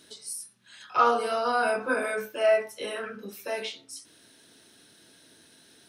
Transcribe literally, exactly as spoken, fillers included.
all your perfect imperfections.